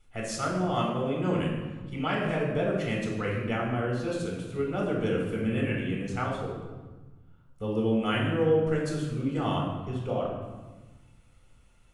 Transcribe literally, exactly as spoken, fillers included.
Had Sun Lan only known it, he might have had a better chance of breaking down my resistance through another bit of femininity in his household. The little nine-year-old Princess Lu Yan, his daughter.